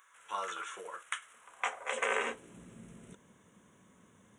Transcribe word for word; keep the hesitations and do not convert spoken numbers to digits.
Positive four.